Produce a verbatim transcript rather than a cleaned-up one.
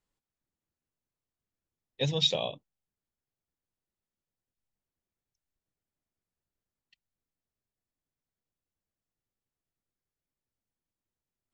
やってました。